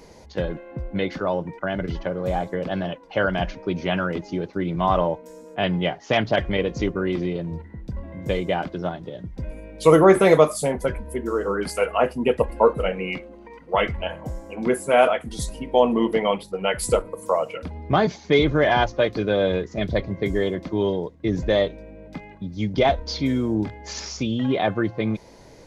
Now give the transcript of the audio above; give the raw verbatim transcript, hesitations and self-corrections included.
to make sure all of the parameters are totally accurate, and then it parametrically generates you a three D model. And yeah, Samtec made it super easy, and they got designed in. So the great thing about the Samtec configurator is that I can get the part that I need right now. And with that, I can just keep on moving on to the next step of the project. My favorite aspect of the Samtec configurator tool is that you get to see everything